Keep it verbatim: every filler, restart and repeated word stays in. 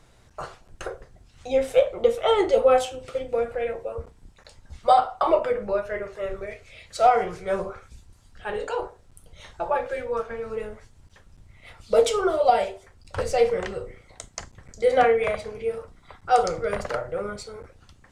Your fan, the fans that watch Pretty Boy Fredo go. My, I'm a Pretty Boy Fredo fan, bro. So I already know how this go. I watch Pretty Boy Fredo with them. But you know, like, let's say for look, this is not a reaction video. I was gonna really start doing something.